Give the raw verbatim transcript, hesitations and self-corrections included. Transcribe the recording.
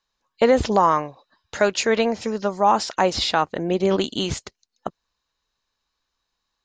It is long, protruding through the Ross Ice Shelf immediately east of Port Arthur.